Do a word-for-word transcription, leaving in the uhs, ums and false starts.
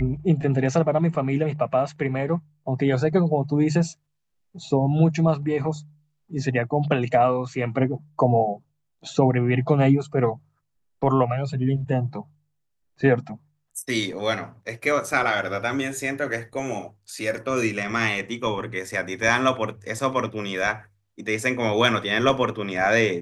Intentaría salvar a mi familia, a mis papás primero, aunque yo sé que como tú dices, son mucho más viejos y sería complicado siempre como sobrevivir con ellos, pero por lo menos sería el intento, ¿cierto? Sí, bueno, es que, o sea, la verdad también siento que es como cierto dilema ético, porque si a ti te dan la opor- esa oportunidad y te dicen como, bueno, tienes la oportunidad de,